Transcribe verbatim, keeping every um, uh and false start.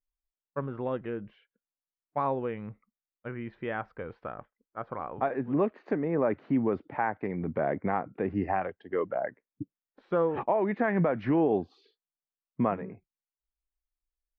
from his luggage following like these fiasco stuff. That's what I. Uh, it looked to me like he was packing the bag, not that he had a to-go bag. So, oh, you're talking about Jules' money.